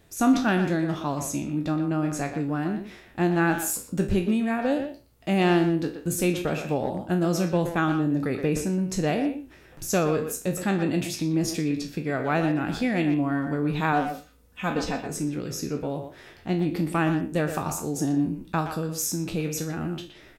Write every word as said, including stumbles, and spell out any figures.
sometime during the Holocene. We don't know exactly when. And that's the pygmy rabbit and the sagebrush vole. And those are both found in the Great Basin today. So it's it's kind of an interesting mystery to figure out why they're not here anymore, where we have habitat that seems really suitable. And you can find their fossils in alcoves and caves around